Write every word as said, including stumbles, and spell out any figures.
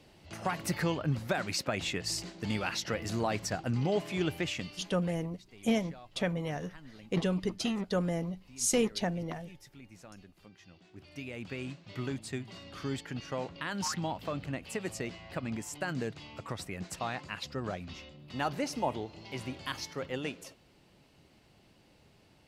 Practical and very spacious, the new Astra is lighter and more fuel efficient. Domaine in terminal et d'un petit domaine c'est terminal. Beautifully designed and functional with D A B, Bluetooth, cruise control and smartphone connectivity coming as standard across the entire Astra range. Now this model is the Astra Elite.